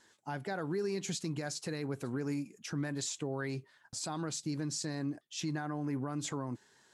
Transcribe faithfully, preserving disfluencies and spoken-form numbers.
I've got a really interesting guest today with a really tremendous story. Samra Stevenson, she not only runs her own